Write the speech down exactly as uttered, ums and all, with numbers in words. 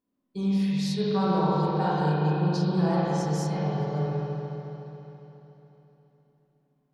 Il fut cependant réparé et continua d'essayer ses œuvres.